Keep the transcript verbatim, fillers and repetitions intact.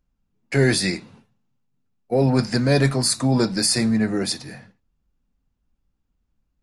Terzi, all with the medical school at the same university.